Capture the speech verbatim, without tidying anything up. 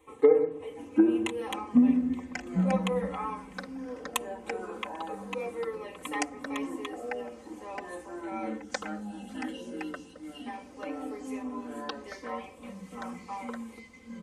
means that um, like whoever um whoever like sacrifices themselves for God, he, he, he, he have like, for example, they're dying from um